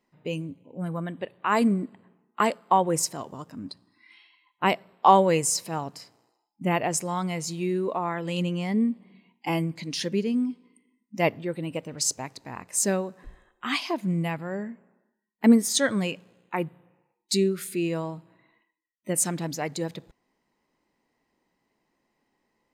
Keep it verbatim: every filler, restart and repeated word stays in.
being the only woman, but I, I always felt welcomed. I always felt that as long as you are leaning in and contributing, that you're going to get the respect back. So I have never, I mean, certainly I do feel that sometimes I do have to